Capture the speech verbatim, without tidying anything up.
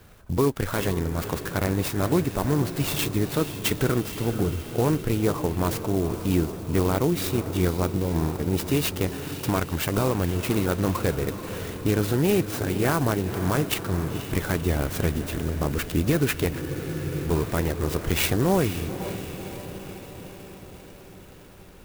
Был прихожанином Московской хоральной синагоги, по-моему, с тысяча девятьсот четырнадцатого года. Он приехал в Москву из Белоруссии, где в одном местечке с Марком Шагалом они учились в одном хедере. И, разумеется, я маленьким мальчиком, приходя с родителями бабушки и дедушки, было, понятно, запрещено, и